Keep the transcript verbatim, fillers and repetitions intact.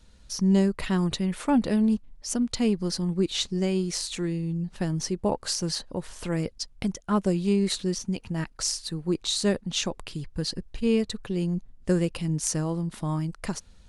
There's no counter in front, only some tables on which lay strewn fancy boxes of thread and other useless knickknacks to which certain shopkeepers appear to cling, though they can seldom find customers.